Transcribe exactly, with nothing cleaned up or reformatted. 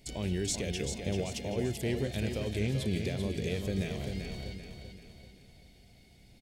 on your schedule and watch all your favorite N F L games when you download the A F N Now app.